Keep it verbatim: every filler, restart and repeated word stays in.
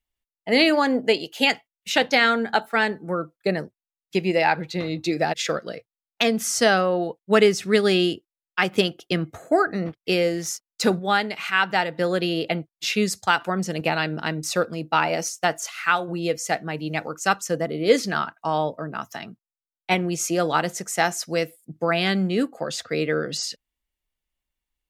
And anyone that you can't shut down up front, we're going to give you the opportunity to do that shortly. And so what is really, I think, important is to, one, have that ability and choose platforms. And again, I'm I'm certainly biased. That's how we have set Mighty Networks up so that it is not all or nothing. And we see a lot of success with brand new course creators.